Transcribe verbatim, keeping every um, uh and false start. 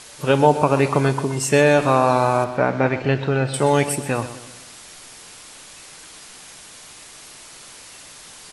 vraiment parler comme un commissaire, à, avec l'intonation, et cetera.